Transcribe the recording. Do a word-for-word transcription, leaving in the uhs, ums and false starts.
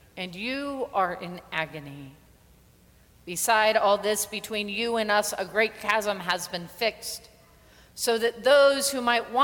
and you are in agony. Beside all this, between you and us, a great chasm has been fixed, so that those who might want